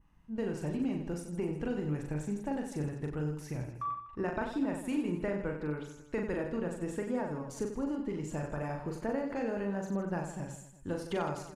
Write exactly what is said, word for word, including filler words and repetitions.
de los alimentos dentro de nuestras instalaciones de producción. La página Sealing Temperatures, temperaturas de sellado, se puede utilizar para ajustar el calor en las mordazas, los jaws